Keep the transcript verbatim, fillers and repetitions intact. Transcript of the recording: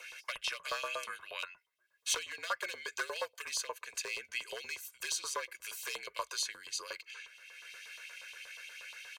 by jumping to the third one. So you're not going to, they're all pretty self-contained. The only, this is like the thing about the series, like,